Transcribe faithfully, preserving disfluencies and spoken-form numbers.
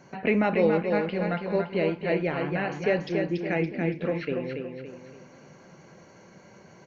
È la prima volta che una coppia italiana si aggiudica il trofeo.